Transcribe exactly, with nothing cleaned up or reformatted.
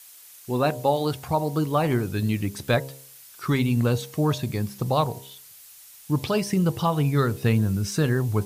Well, that ball is probably lighter than you'd expect, creating less force against the bottles. Replacing the polyurethane in the center with